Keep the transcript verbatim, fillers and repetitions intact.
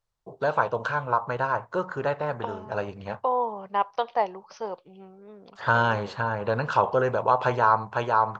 และฝ่ายตรงข้ามรับไม่ได้ก็คือได้แต้มไปเอเลยอะไรออย่างเงี้ย โอ้นับตั้งแต่ลูกเสิร์ฟอืมโอเคใช่ใช่ดังนั้นเขาก็เลยแบบว่าพยายามพยายาม